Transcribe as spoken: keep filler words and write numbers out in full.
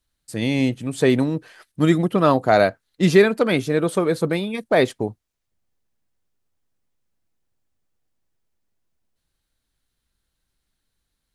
Sente, não sei, não, não ligo muito não, cara. E gênero também, gênero eu sou, eu sou bem eclético.